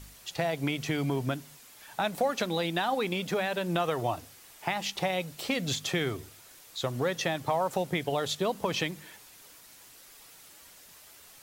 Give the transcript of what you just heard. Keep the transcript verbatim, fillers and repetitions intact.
Hashtag Me Too movement. Unfortunately, now we need to add another one. Hashtag Kids Too. Some rich and powerful people are still pushing